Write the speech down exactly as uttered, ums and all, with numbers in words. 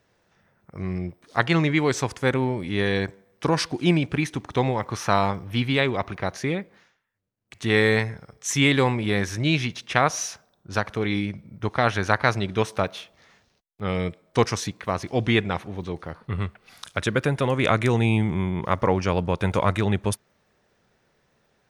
Agilný vývoj softvéru je trošku iný prístup k tomu, ako sa vyvíjajú aplikácie, kde cieľom je znížiť čas, za ktorý dokáže zákazník dostať to, čo si kvázi objedná v úvodzovkách. Uh-huh. A tebe tento nový agilný approach alebo tento agilný postup